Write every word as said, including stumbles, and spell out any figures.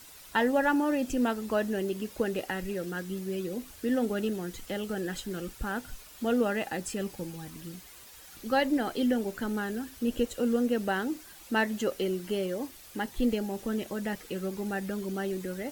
Alwora moriti mag godno nigi kuonde ariyo mag yueyo miluongo ni Mount Elgon National Park moluore achiel kuom wadgi. Godno iluongo kamano nikech oluonge bang' mar Jo-Elgeyo ma kinde moko ne odak e rogo madongo mayudore